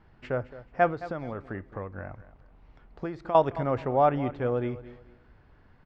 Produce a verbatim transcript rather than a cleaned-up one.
have a similar free program. Please call the Kenosha Water Utility